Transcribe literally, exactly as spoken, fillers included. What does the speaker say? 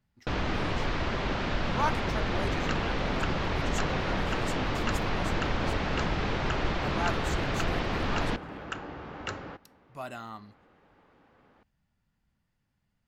Rock and Triple H is not just going to face him and tease the wrestling. I'd rather see him stay in the But, um,